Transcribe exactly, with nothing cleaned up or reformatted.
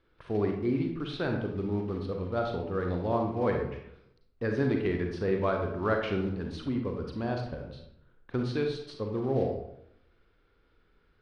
fully eighty percent of the movements of a vessel during a long voyage, as indicated, say, by the direction and sweep of its mastheads, consists of the roll.